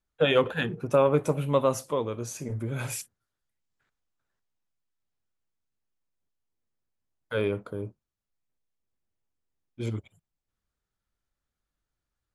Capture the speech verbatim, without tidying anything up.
Ok, ok. Que eu estava a ver que estavas-me a dar spoiler, assim, de graça. Ok, ok. Justo.